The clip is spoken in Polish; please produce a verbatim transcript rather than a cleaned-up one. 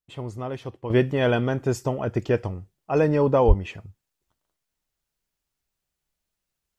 się znaleźć odpowiednie elementy z tą etykietą, ale nie udało mi się